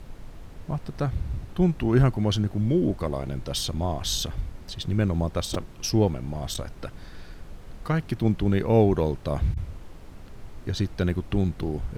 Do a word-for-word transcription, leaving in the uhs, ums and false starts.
Tätä tuntuu ihan kuin mä olisin niin kuin muukalainen tässä maassa. Siis nimenomaan tässä Suomen maassa, että kaikki tuntuu niin oudolta ja sitten niin kuin tuntuu,